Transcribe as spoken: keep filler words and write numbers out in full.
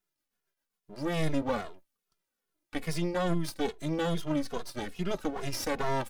really well, because he knows that he knows what he's got to do. If you look at what he said after